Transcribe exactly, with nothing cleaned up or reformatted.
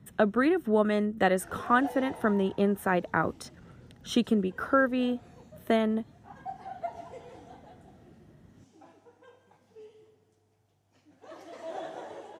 A breed of woman that is confident from the inside out. She can be curvy, thin,